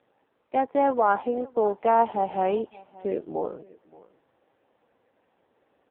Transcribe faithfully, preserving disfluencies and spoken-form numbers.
家姐話興富街係喺屯門